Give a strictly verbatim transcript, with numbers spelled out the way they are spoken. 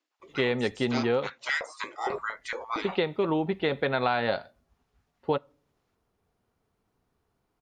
เกมอย่ากินเยอะพี่เกมก็รู้พี่เกมเป็นอะไรอ่ะทวน